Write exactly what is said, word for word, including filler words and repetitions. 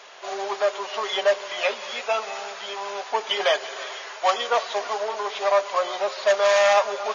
الموءودة سئلت بأي ذنب قتلت وإذا الصحف نشرت وإذا السماء